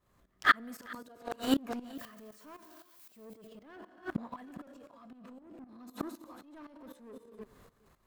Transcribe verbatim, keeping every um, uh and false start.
हामीसँग जति गृह कार्य छ यो देखेर म अलिकति अभिभूत महसुस गरिरहेको छु।